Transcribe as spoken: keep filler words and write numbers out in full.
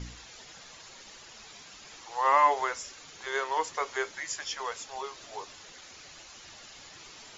ваувс девяносто две тысячи восьмой год.